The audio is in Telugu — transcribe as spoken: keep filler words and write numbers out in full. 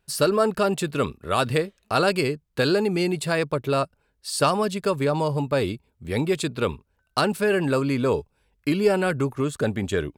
సల్మాన్ ఖాన్ చిత్రం రాధే, అలాగే తెల్లని మేనిఛాయ పట్ల సామాజిక వ్యామోహంపై వ్యంగ్య చిత్రం అన్ఫెయిర్ అండ్ లవ్లీలో ఇలియానా డిక్రూజ్ కనిపించారు.